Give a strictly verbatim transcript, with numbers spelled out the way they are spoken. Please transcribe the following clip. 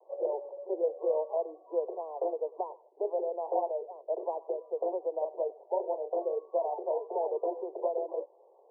Kill, all these good times, niggas not living in a heartache. If I get to prison, I play, won't wanna stay, but I play small the bitches, but I make